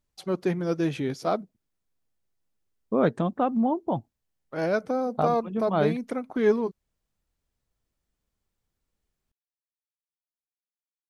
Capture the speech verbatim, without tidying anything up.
eu termino a D G, sabe? Pô, então tá bom, pô. É, tá, Tá tá, bom tá demais. bem tranquilo.